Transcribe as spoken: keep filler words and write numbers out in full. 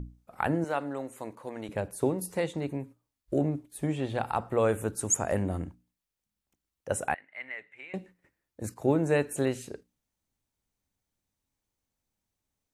Ansammlung von Kommunikationstechniken, um psychische Abläufe zu verändern. Das ein N L P ist grundsätzlich